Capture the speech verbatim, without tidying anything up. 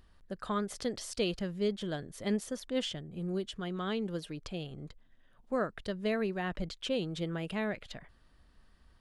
The constant state of vigilance and suspicion in which my mind was retained worked a very rapid change in my character.